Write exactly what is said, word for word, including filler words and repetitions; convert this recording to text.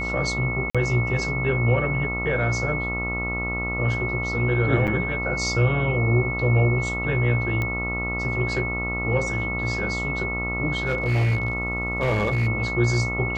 faço um pouco mais intensa, eu demoro a me recuperar, sabe? Eu acho que eu tô precisando melhorar uma Uhum. alimentação ou tomar algum suplemento aí. Você falou que você gosta de- desse assunto, você curte, né, tomar um- Aham. umas coisas um pouco